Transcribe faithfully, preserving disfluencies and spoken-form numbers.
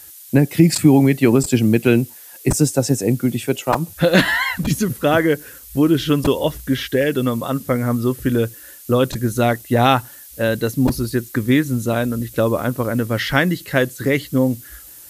ne, Kriegsführung mit juristischen Mitteln. Ist es das jetzt endgültig für Trump? Diese Frage wurde schon so oft gestellt und am Anfang haben so viele Leute gesagt, ja, äh, das muss es jetzt gewesen sein und ich glaube einfach eine Wahrscheinlichkeitsrechnung